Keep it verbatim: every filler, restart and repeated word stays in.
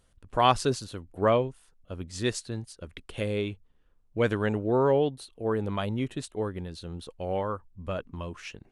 The processes of growth, of existence, of decay, whether in worlds or in the minutest organisms, are but motion.